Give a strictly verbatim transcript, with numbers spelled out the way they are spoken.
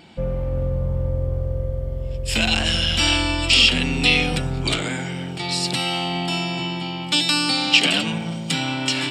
Fashion new words, dreamt